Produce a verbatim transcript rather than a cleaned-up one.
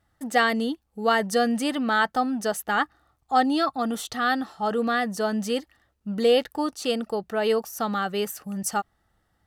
जानी वा जन्जिर मातम जस्ता अन्य अनुष्ठानहरूमा जन्जिर, ब्लेडको चेनको प्रयोग समावेश हुन्छ।